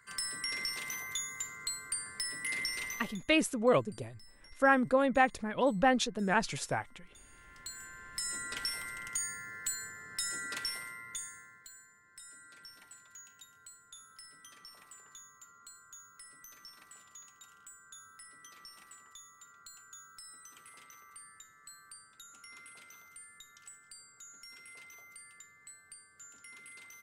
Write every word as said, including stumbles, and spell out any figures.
I can face the world again, for I'm going back to my old bench at the Master's Factory.